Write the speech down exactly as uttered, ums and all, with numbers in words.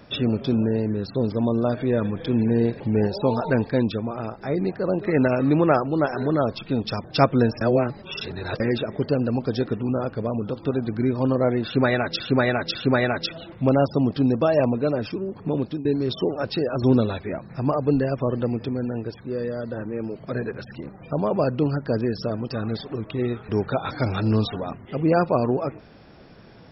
Shi mutum ne mai son zaman lafiya, mutum ne mai son haɗin kan jama'a. Ai ni karan kaina ni muna muna muna cikin chaplain yawa. Shi ne da shi a kutan da muka je Kaduna aka ba mu doctorate degree honorary shi ma yana ciki shi ma yana ciki shi ma yana ciki. Kuma na san mutum ne baya magana shiru, kuma mutum ne mai son a ce a zauna lafiya. Amma abin da ya faru da mutumin nan gaskiya ya dame mu kwarai da gaske. Amma ba don haka zai sa mutane su ɗauke doka akan hannunsu ba. Abu ya faru